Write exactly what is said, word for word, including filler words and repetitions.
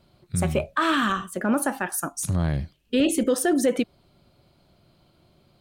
Ça mmh. fait « Ah! » Ça commence à faire sens. Ouais. Et c'est pour ça que vous êtes